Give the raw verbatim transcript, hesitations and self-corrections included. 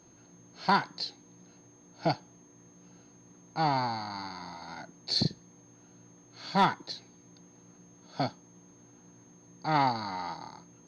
hot, h, ot, hot, h, ah.